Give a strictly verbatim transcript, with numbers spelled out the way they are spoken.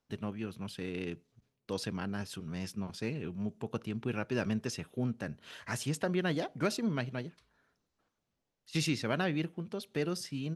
de novios, no sé, dos semanas, un mes, no sé, muy poco tiempo y rápidamente se juntan. ¿Así es también allá? Yo así me imagino allá. Sí, sí, se van a vivir juntos, pero sin